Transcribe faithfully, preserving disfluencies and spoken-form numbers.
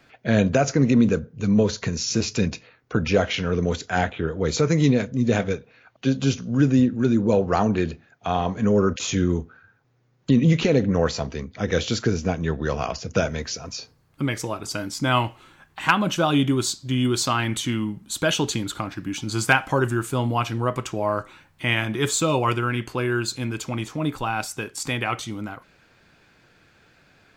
And that's going to give me the, the most consistent projection or the most accurate way. So I think you need to have it just really, really well-rounded um, in order to, you know, you can't ignore something, I guess, just because it's not in your wheelhouse, if that makes sense. That makes a lot of sense. Now, how much value do, do you assign to special teams contributions? Is that part of your film watching repertoire? And if so, are there any players in the twenty twenty class that stand out to you in that?